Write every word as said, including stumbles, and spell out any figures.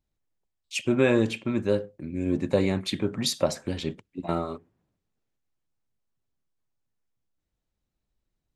Tu peux me, tu peux me, dé- me détailler un petit peu plus parce que là, j'ai pas bien.